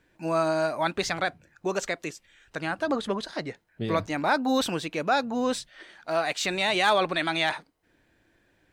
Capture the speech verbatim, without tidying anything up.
One Piece yang Red, gue agak skeptis. Ternyata bagus-bagus aja. Yeah. Plotnya bagus, musiknya bagus, uh, actionnya ya walaupun emang ya